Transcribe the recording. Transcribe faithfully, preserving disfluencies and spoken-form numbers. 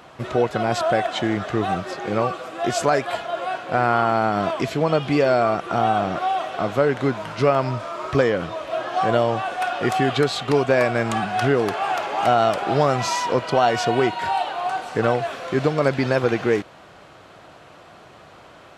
Important aspect to improvement. You know, it's like uh, if you want to be a, a a very good drum player, you know, if you just go there and then drill uh, once or twice a week, you know, you're not gonna be never the great.